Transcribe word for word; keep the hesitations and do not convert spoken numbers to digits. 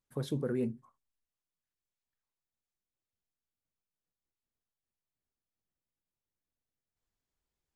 fue súper bien.